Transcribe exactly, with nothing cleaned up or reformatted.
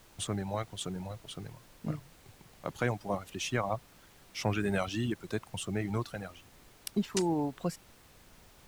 consommer moins, consommer moins, consommer moins. Voilà. Après, on pourra réfléchir à changer d'énergie et peut-être consommer une autre énergie. Il faut procéder